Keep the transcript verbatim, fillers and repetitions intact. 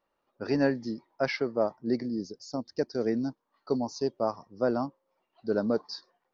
Rinaldi acheva l'église Sainte-Catherine commencée par Valin de La Motte.